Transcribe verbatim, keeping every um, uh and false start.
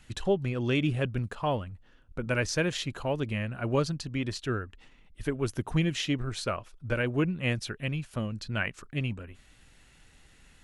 He told me a lady had been calling, but that I said if she called again, I wasn't to be disturbed. If it was the Queen of Sheba herself, that I wouldn't answer any phone tonight for anybody.